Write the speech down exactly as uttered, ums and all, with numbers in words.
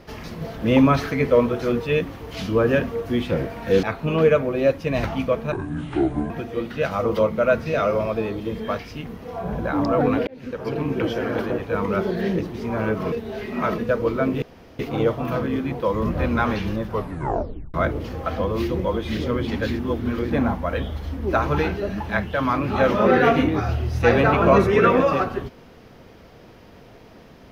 মে মাস থেকে তদন্ত চলছে দু হাজার দুই সালে, এখনও এরা বলে যাচ্ছেন একই কথা, তো চলছে, আরও দরকার আছে, আরও আমাদের এভিডেন্স পাচ্ছি। তাহলে আমরা ওনাকে প্রথম যেটা আমরা এসপি সিনহারে বলি, আর যেটা বললাম যে এইরকমভাবে যদি তদন্তের নামে দিনের পর হয় আর তদন্ত কবে শেষ হবে সেটা যদি আপনি রইতে না পারেন, তাহলে একটা মানুষ যার অলরেডি সেভেন্টি ক্রস করে গেছে